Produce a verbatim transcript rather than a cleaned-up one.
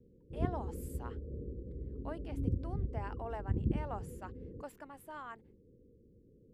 elossa. Oikeasti tuntea olevani elossa, koska mä saan